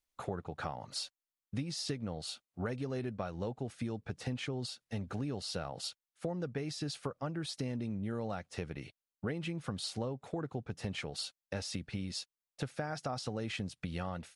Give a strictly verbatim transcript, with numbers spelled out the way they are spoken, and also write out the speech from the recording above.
cortical columns. These signals, regulated by local field potentials and glial cells, form the basis for understanding neural activity, ranging from slow cortical potentials, S C Ps, to fast oscillations beyond